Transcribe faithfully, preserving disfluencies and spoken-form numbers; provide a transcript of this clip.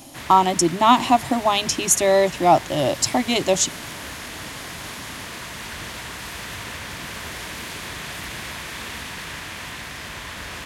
Anna did not have her wine taster throughout the Target, though she